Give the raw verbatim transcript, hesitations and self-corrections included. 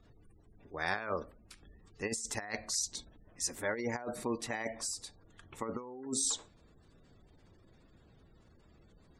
Well, this text is a very helpful text for those